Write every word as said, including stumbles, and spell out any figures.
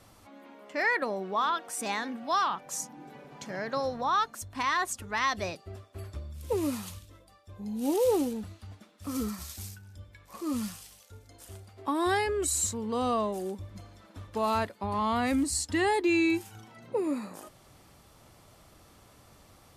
Turtle walks and walks. Turtle walks past rabbit. I'm slow, but I'm steady.